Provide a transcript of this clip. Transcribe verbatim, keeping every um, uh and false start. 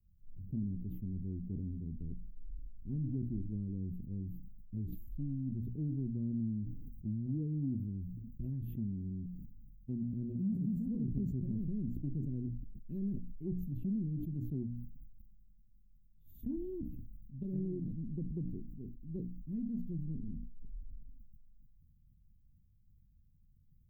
coming at this from a very good angle, but I'm guilty as well of, of I see this overwhelming wave of bashing and, and, and I just want to push offense because I, and I, it's human nature to say, shut up. But I, the, the, the, the, the, I just doesn't,